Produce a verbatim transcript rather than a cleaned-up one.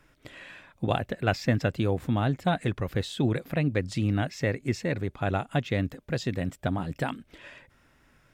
Waqt l-assenza tiegħu f'Malta, il-professur Frank Bezzina ser iservi bħala aġent President ta' Malta.